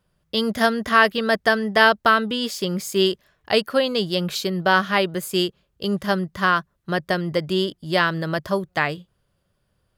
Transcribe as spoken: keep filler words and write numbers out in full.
ꯏꯪꯊꯝꯊꯥꯒꯤ ꯃꯇꯝꯗ ꯄꯥꯝꯕꯤꯁꯤꯡꯁꯤ ꯑꯩꯈꯣꯏꯅ ꯌꯦꯡꯁꯤꯟꯕ ꯍꯥꯏꯕꯁꯤ ꯏꯪꯊꯝꯊꯥ ꯃꯇꯝꯗꯗꯤ ꯌꯥꯝꯅ ꯃꯊꯧ ꯇꯥꯏ꯫